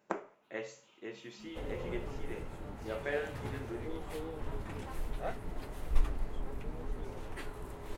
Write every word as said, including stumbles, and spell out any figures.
As as you see, as you can see that the apparel didn't really. Huh?